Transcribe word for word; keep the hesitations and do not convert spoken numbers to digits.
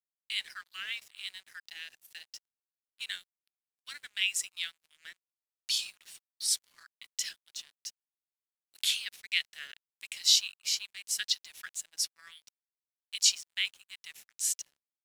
in her life and in her death that, you know, what an amazing young woman. Beautiful, smart, intelligent. We can't forget that because she, she made such a difference in this world, and she's making a difference still.